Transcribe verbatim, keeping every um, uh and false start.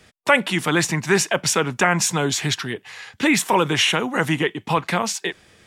Thank you for listening to this episode of Dan Snow's History Hit. Please follow this show wherever you get your podcasts. It